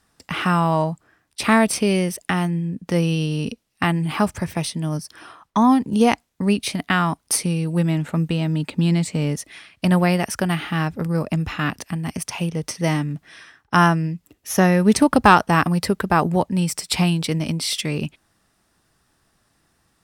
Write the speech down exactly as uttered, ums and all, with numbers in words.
how charities and the and health professionals aren't yet reaching out to women from B M E communities in a way that's going to have a real impact and that is tailored to them. Um, so we talk about that, and we talk about what needs to change in the industry.